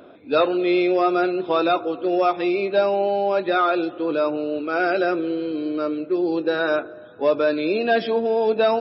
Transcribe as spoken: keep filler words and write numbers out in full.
ذرني ومن خلقت وحيدا وجعلت له مالا ممدودا وبنين شهودا